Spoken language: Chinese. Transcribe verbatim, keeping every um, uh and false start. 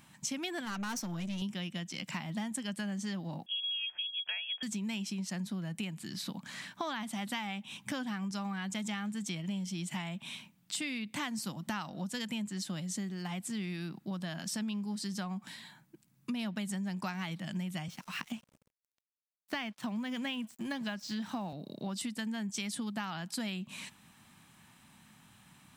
前面的喇叭锁我一定一个一个解开，但这个真的是我自己内心深处的电子锁，后来才在课堂中啊，再加上自己的练习，才去探索到我这个电子锁也是来自于我的生命故事中没有被真正关爱的内在小孩。在从那个那那个之后，我去真正接触到了最